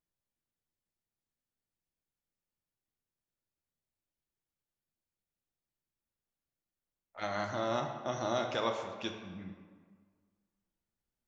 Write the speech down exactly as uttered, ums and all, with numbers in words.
Aham, aham, aquela f que